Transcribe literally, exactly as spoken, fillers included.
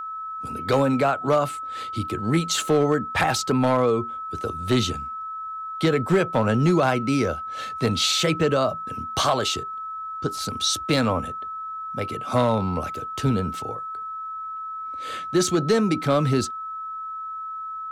When the going got rough, he could reach forward past tomorrow with a vision. Get a grip on a new idea, then shape it up and polish it. Put some spin on it. Make it hum like a tuning fork. This would then become his